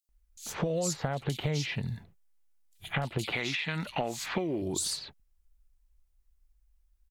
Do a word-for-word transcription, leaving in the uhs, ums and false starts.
Force application. Application of force.